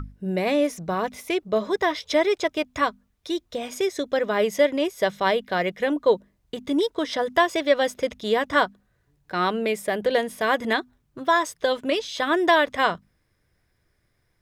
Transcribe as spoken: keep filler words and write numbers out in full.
मैं इस बात से बहुत आश्चर्यचकित था कि कैसे सुपरवाइज़र ने सफाई कार्यक्रम को इतनी कुशलता से व्यवस्थित किया था। काम में संतुलन साधना वास्तव में शानदार था।